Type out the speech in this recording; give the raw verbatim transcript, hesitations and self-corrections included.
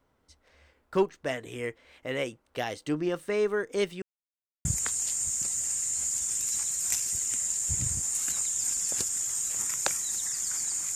Coach Ben here, and hey, guys, do me a favor, if you